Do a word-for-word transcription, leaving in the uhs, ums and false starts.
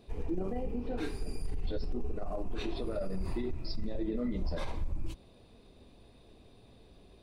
Nové Butovice. Přestup na autobusové linky směr Jinonice.